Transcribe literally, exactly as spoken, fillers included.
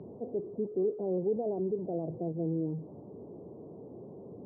Aquest títol ha hagut a l'àmbit de l'artesania.